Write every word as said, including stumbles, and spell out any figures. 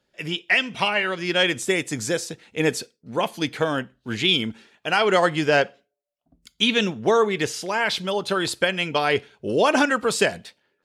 The empire of the United States exists in its roughly current regime. And I would argue that even were we to slash military spending by one hundred percent,